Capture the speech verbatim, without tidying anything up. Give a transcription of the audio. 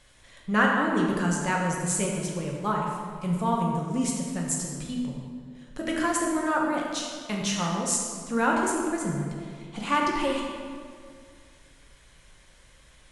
Not only because that was the safest way of life, involving the least offense to the people, but because they were not rich, and Charles, throughout his imprisonment, had had to pay